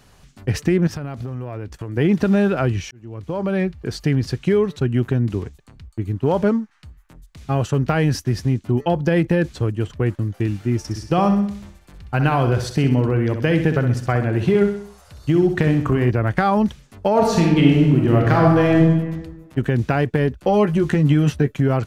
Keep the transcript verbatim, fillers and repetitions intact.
Steam is an app downloaded from the internet. Are you sure you want to open it? Steam is secure, so you can do it. Begin to open. Now sometimes this needs to update it, so just wait until this is done. And now the Steam already updated and is finally here. You can create an account or sign in with your account name. You can type it, or you can use the Q R